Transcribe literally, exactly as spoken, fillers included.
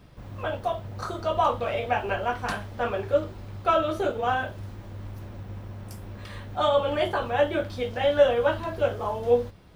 มันก็คือก็บอกตัวเองแบบนั้นแหละค่ะแต่มันก็ก็รู้สึกว่าเออมันไม่สามารถหยุดคิดได้เลยว่าถ้าเกิดเรา